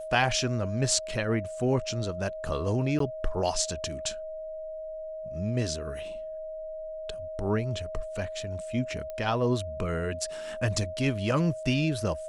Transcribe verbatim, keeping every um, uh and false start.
fashion the miscarried fortunes of that colonial prostitute. Misery. To bring to perfection future gallows birds, and to give young thieves the